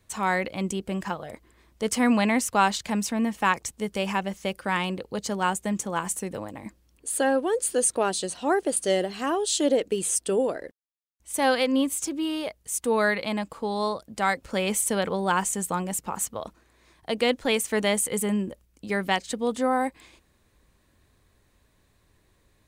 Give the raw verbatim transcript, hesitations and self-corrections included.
hard, and deep in color. The term winter squash comes from the fact that they have a thick rind, which allows them to last through the winter. So once the squash is harvested, how should it be stored? So it needs to be stored in a cool, dark place so it will last as long as possible. A good place for this is in your vegetable drawer.